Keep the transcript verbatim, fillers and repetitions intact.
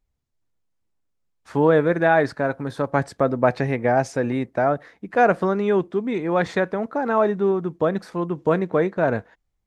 Foi, é verdade. Os caras começaram a participar do bate-arregaça ali e tal. E, cara, falando em YouTube, eu achei até um canal ali do, do Pânico. Você falou do Pânico aí, cara.